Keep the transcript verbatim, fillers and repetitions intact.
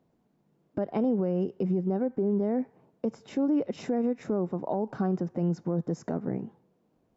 But anyway, if you've never been there, it's truly a treasure trove of all kinds of things worth discovering.